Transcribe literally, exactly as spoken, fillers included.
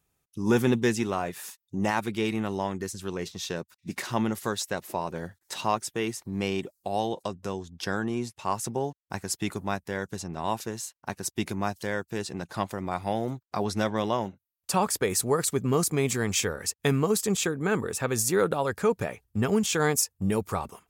living a busy life, navigating a long-distance relationship, becoming a first-step father, Talkspace made all of those journeys possible. I could speak with my therapist in the office. I could speak with my therapist in the comfort of my home. I was never alone. Talkspace works with most major insurers, and most insured members have a zero dollar copay, no insurance, no problem.